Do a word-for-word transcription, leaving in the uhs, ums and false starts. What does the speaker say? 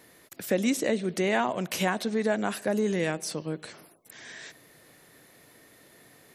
verließ er Judäa und kehrte wieder nach Galiläa zurück.